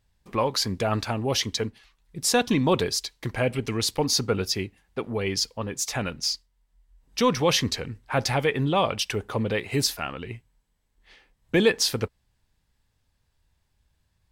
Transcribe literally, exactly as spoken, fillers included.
blocks in downtown Washington, it's certainly modest compared with the responsibility that weighs on its tenants. George Washington had to have it enlarged to accommodate his family. Billets for the